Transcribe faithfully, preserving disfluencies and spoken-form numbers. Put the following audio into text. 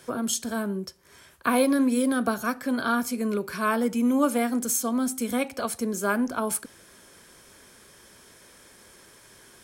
am Strand, einem jener barackenartigen Lokale, die nur während des Sommers direkt auf dem Sand auf